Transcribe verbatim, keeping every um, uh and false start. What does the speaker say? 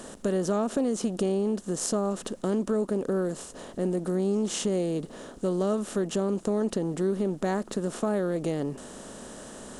But as often as he gained the soft, unbroken earth and the green shade, the love for John Thornton drew him back to the fire again.